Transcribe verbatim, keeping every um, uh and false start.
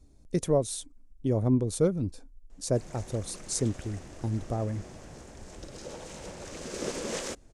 "It was your humble servant," said Athos simply and bowing.